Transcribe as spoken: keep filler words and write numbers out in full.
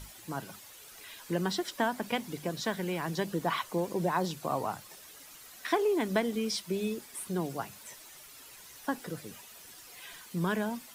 مرة، ولما شفتها فكرت بكم شغلة عن جد بضحكوا وبيعجبوا أوقات. خلينا نبلش بسنو وايت. فكروا فيها. مرة